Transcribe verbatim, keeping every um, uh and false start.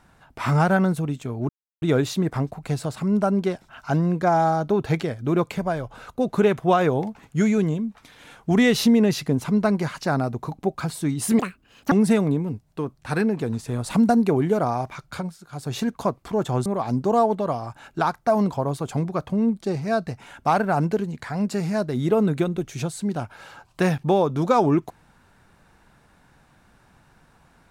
방하라는 소리죠. 우리 열심히 방콕해서 삼 단계 안 가도 되게 노력해봐요. 꼭 그래 보아요. 유유님, 우리의 시민의식은 삼 단계 하지 않아도 극복할 수 있습니다. 정세영님은 또 다른 의견이세요. 삼 단계 올려라. 바캉스 가서 실컷 풀어 저승으로 안 돌아오더라. 락다운 걸어서 정부가 통제해야 돼. 말을 안 들으니 강제해야 돼. 이런 의견도 주셨습니다. 네, 뭐 누가 옳고